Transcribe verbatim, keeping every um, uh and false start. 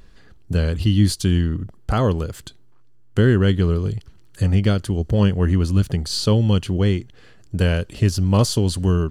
that he used to power lift very regularly. And he got to a point where he was lifting so much weight that his muscles were